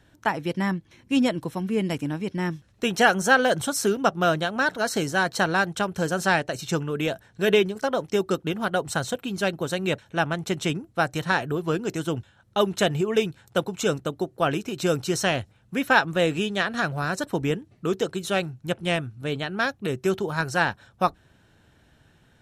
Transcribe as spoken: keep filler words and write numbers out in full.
tại Việt Nam. Ghi nhận của phóng viên Đài Tiếng nói Việt Nam. Tình trạng gian lận xuất xứ mập mờ nhãn mác đã xảy ra tràn lan trong thời gian dài tại thị trường nội địa, gây đến những tác động tiêu cực đến hoạt động sản xuất kinh doanh của doanh nghiệp làm ăn chân chính và thiệt hại đối với người tiêu dùng. Ông Trần Hữu Linh, Tổng cục trưởng Tổng cục Quản lý thị trường chia sẻ, vi phạm về ghi nhãn hàng hóa rất phổ biến, đối tượng kinh doanh nhập nhèm về nhãn mác để tiêu thụ hàng giả hoặc